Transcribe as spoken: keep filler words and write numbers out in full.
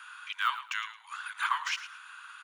You now do, and how should...